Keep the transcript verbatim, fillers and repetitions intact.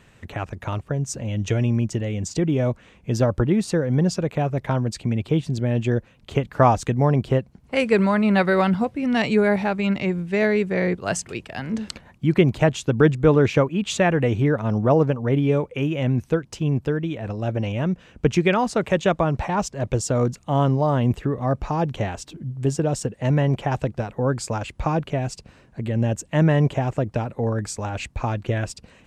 Catholic Conference, and joining me today in studio is our producer and Minnesota Catholic Conference Communications Manager, Kit Cross. Good morning, Kit. Hey, good morning, everyone. Hoping that you are having a very, very blessed weekend. You can catch the Bridge Builder Show each Saturday here on Relevant Radio, A M thirteen thirty at eleven a.m., but you can also catch up on past episodes online through our podcast. Visit us at mncatholic.org slash podcast. Again, that's mncatholic.org slash podcast.